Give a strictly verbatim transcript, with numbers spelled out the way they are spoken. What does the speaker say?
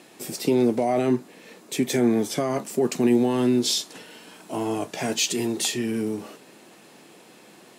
fifteen on the bottom, two ten on the top, four twenty-ones uh, patched into